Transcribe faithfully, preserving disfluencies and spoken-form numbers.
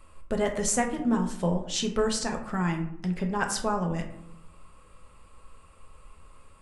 But at the second mouthful she burst out crying and could not swallow it.